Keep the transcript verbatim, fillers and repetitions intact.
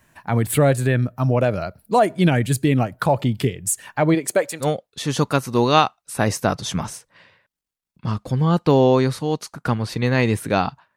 and we'd throw it at him and whatever. Like, you know, just being like cocky kids. And we'd expect him to... の就職活動が再スタートします。まあ、この後予想つくかもしれないですが、